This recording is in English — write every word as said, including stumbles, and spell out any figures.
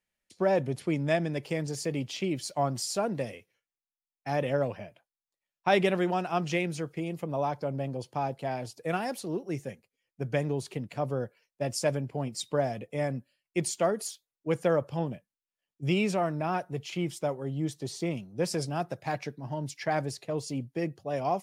spread between them and the Kansas City Chiefs on Sunday at Arrowhead. Hi again, everyone. I'm James Rapien from the Locked On Bengals podcast, and I absolutely think the Bengals can cover that seven-point spread, and it starts with their opponent. These are not the Chiefs that we're used to seeing. This is not the Patrick Mahomes, Travis Kelce big playoff